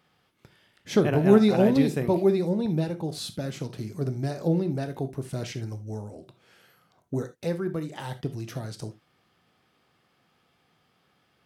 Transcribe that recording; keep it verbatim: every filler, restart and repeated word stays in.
Sure, and but I, we're the only think, but we're the only medical specialty or the me, only medical profession in the world where everybody actively tries to